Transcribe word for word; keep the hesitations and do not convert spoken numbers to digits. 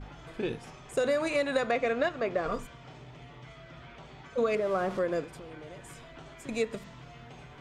Pissed. So then we ended up back at another McDonald's. We waited in line for another twenty minutes to get the